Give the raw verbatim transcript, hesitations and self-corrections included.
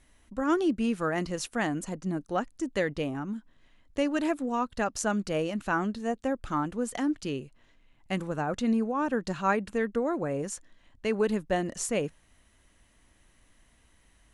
Brownie Beaver and his friends had neglected their dam. They would have walked up some day and found that their pond was empty, and without any water to hide their doorways, they would have been safe.